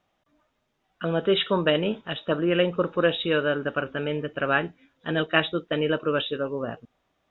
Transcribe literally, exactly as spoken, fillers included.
El mateix conveni establia la incorporació del Departament de Treball en el cas d'obtenir l'aprovació del Govern.